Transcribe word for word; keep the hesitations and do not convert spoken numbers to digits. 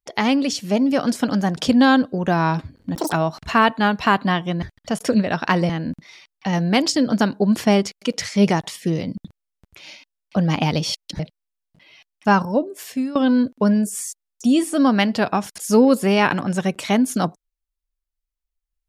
eigentlich, wenn wir uns von unseren Kindern oder natürlich auch Partnern, Partnerinnen, das tun wir doch alle, äh, Menschen in unserem Umfeld getriggert fühlen. Und mal ehrlich, warum führen uns diese Momente oft so sehr an unsere Grenzen,